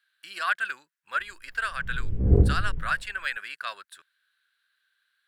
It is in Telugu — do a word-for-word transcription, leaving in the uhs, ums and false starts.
ఈ ఆటలు మరియు ఇతర ఆటలు చాలా ప్రాచీనమైనవి కావచ్చు.